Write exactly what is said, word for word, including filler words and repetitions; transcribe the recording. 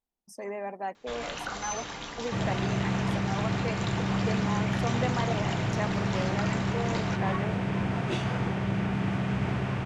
Soy de verdad que son aguas cristalinas, que son aguas que que no son de marea, o sea, porque obviamente el calor